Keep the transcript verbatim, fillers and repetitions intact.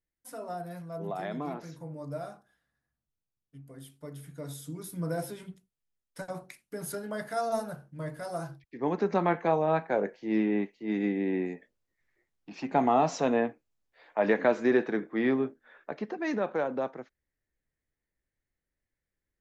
lá, né? Lá não Lá tem é ninguém para massa. incomodar. A gente pode, pode ficar susto. Uma dessas a gente tá pensando em marcar lá, né? Marcar lá. E vamos tentar marcar lá, cara, que, que, que fica massa, né? Ali a casa dele é tranquilo. Aqui também dá pra, dá pra